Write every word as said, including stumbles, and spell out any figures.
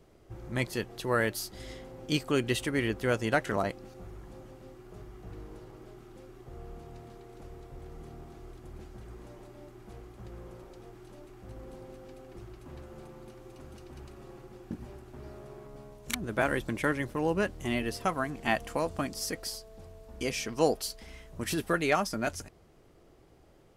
makes it to where it's equally distributed throughout the electrolyte. The battery's been charging for a little bit, and it is hovering at twelve point six-ish volts, which is pretty awesome. That's